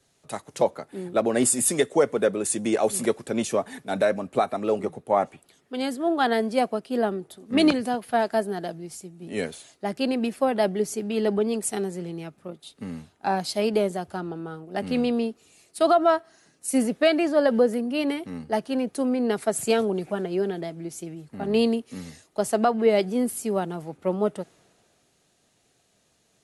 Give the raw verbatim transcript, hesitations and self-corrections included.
kutoka. Mm. Labda unahisi isingekuwepo W C B au usingekutanishwa na Diamond Platinum, leo ungekuwa wapi? Mwenyezi Mungu ana njia kwa kila mtu. Mm. Mimi nilitaka kufanya kazi na W C B. Yes. Lakini before W C B lebo nyingi sana zilini approach. Mm. Uh, Shahidi aweza kama mamangu. Lakini mm. mimi so kama sizipendi hizo lebo zingine, mm. lakini tu mimi nafasi yangu nilikuwa naiona W C B. Kwa nini? Mm. Kwa sababu ya jinsi wanavyopromote